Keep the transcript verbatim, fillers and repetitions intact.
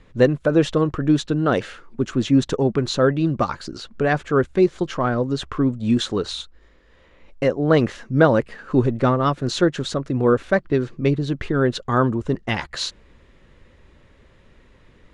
Then Featherstone produced a knife, which was used to open sardine boxes, but after a faithful trial, this proved useless. At length, Melek, who had gone off in search of something more effective, made his appearance armed with an axe.